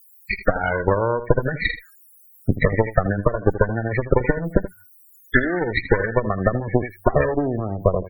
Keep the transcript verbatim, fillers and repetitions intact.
Padre. Entonces también para que tengan eso presente, y ustedes le mandamos un saludo para